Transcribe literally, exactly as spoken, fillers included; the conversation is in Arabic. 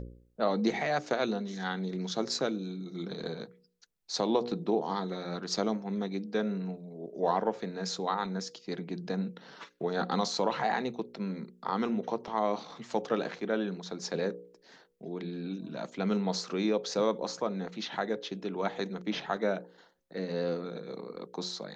اه دي حقيقة فعلا. يعني المسلسل آه، سلط الضوء على رسالة مهمة جدا و- وعرف الناس ووعى الناس كتير جدا. وأنا الصراحة يعني كنت م- عامل مقاطعة الفترة الأخيرة للمسلسلات والأفلام المصرية بسبب أصلا إن مفيش حاجة تشد الواحد، مفيش حاجة آه، قصة